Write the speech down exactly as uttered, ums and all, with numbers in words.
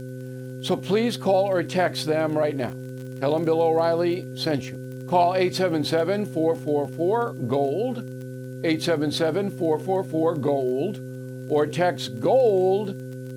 So please call or text them right now. Tell them Bill O'Reilly sent you. Call eight seven seven, four four four, GOLD, eight seven seven, four four four, GOLD, or text GOLD